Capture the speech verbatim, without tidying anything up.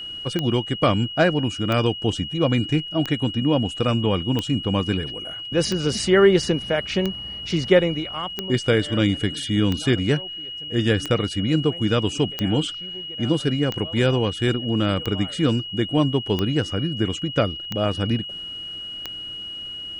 Aseguró que P A M ha evolucionado positivamente, aunque continúa mostrando algunos síntomas del ébola. Esta es una infección seria. Ella está recibiendo cuidados óptimos y no sería apropiado hacer una predicción de cuándo podría salir del hospital. Va a salir